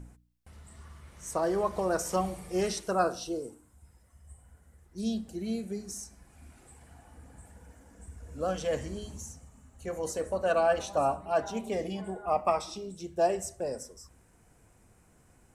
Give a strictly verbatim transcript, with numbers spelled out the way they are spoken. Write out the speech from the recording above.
Saiu a coleção Extra G. Incríveis lingeries que você poderá estar adquirindo a partir de dez peças.